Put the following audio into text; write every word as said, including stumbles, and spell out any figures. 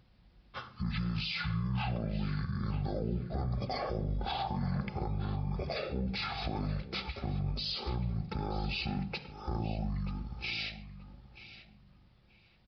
It is usually in open country and in cultivated and semi-desert areas.